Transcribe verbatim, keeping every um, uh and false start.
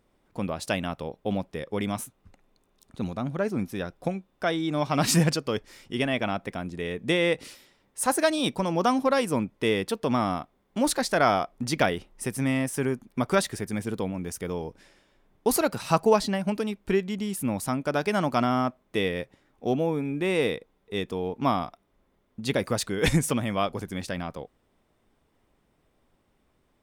今度はしたいなと思っております。ちょモダンホライゾンについては今回の話ではちょっといけないかなって感じで、でさすがにこのモダンホライゾンってちょっとまあもしかしたら次回説明する、まあ、詳しく説明すると思うんですけど、おそらく箱はしない、本当にプレリリースの参加だけなのかなって思うんで、えーとまあ次回詳しくその辺はご説明したいなと